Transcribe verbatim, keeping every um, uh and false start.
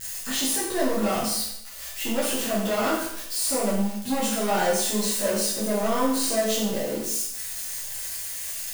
As she sat behind the glass, she looked at her dark, solemn, beautiful eyes through his face with a long, searching gaze.